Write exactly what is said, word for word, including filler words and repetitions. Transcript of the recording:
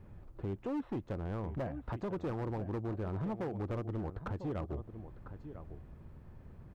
되게 쫄 수 있잖아요. 네. 다짜고짜 영어로 막 물어보는데 나는 하나도 못 알아들으면 어떡하지? 라고.